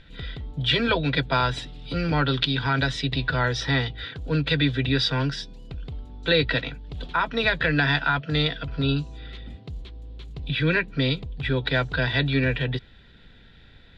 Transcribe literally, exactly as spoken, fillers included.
जिन लोगों के पास इन मॉडल की होंडा सिटी कार्स हैं उनके भी वीडियो सॉन्ग्स प्ले करें। तो आपने क्या करना है, आपने अपनी यूनिट में जो कि आपका हेड यूनिट है